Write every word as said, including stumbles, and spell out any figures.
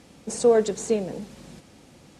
storage of semen.